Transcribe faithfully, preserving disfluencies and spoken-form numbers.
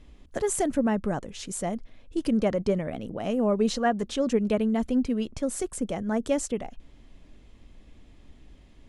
"Let us send for my brother," she said. "He can get a dinner anyway, or we shall have the children getting nothing to eat till six again, like yesterday."